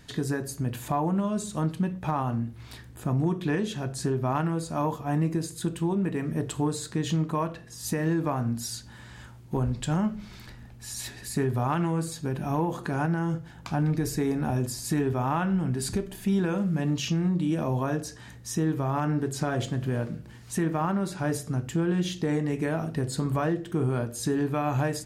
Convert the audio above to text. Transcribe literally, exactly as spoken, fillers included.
gesetzt mit Faunus und mit Pan. Vermutlich hat Silvanus auch einiges zu tun mit dem etruskischen Gott Silvans. Und äh, Silvanus wird auch gerne angesehen als Silvan und es gibt viele Menschen, die auch als Silvan bezeichnet werden. Silvanus heißt natürlich derjenige, der zum Wald gehört. Silva heißt